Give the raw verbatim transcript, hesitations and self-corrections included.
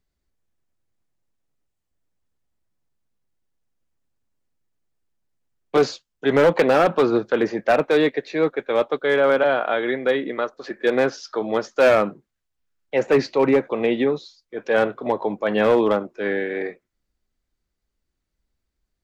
Pues primero que nada, pues felicitarte, oye, qué chido que te va a tocar ir a ver a, a Green Day y más pues si tienes como esta, esta historia con ellos que te han como acompañado durante